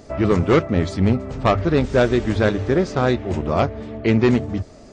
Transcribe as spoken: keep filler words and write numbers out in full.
Yılın dört mevsimi farklı renklerde güzelliklere sahip Uludağ, endemik bitki